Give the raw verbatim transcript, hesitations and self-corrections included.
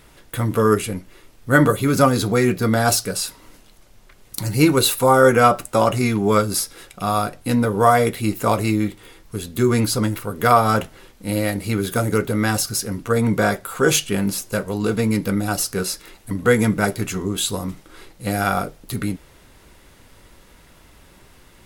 conversion. Remember, he was on his way to Damascus. And he was fired up, thought he was uh, in the right. He thought he was doing something for God. And he was going to go to Damascus and bring back Christians that were living in Damascus and bring them back to Jerusalem uh, to be